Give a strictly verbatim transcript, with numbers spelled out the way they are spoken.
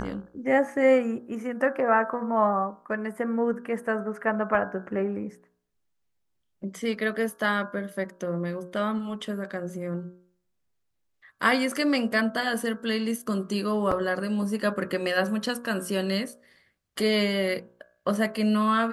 canción. Ya sé, y, y siento que va como con ese mood que estás buscando para tu playlist. Sí, creo que está perfecto. Me gustaba mucho esa canción. Ay, es que me encanta hacer playlists contigo o hablar de música porque me das muchas canciones que, o sea, que no